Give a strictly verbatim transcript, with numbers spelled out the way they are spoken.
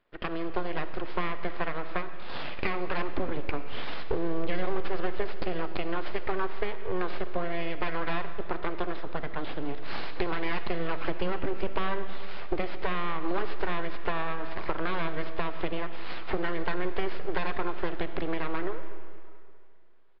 El tratamiento de la trufa de Zaragoza a un gran público. Yo digo muchas veces que lo que no se conoce no se puede valorar y por tanto no se puede consumir. De manera que el objetivo principal de esta muestra, de estas jornadas, de esta feria, fundamentalmente es dar a conocer de primera mano